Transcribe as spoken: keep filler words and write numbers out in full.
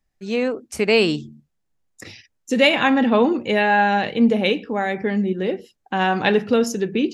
You today? Today I'm at home uh, in The Hague, where I currently live. Um, I live close to the beach,